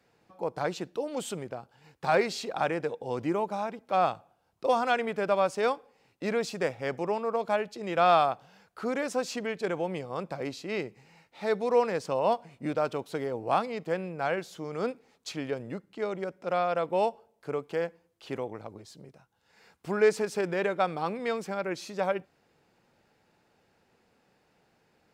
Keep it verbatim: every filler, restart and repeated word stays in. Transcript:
다윗이 또 묻습니다. 다윗이 아뢰되 어디로 가리까? 또 하나님이 대답하세요. 이르시되 헤브론으로 갈지니라. 그래서 십일 절에 보면 다윗이 헤브론에서 유다 족속의 왕이 된 날 수는 칠 년 육 개월이었더라 라고 그렇게 기록을 하고 있습니다. 블레셋에 내려가 망명 생활을 시작할